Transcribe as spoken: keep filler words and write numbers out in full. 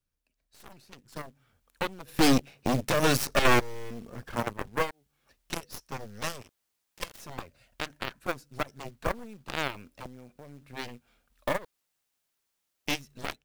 So on the feet, he does um, a kind of a roll, gets the leg, gets the leg, and at first, like, they're going down, and you're wondering, oh, is, like,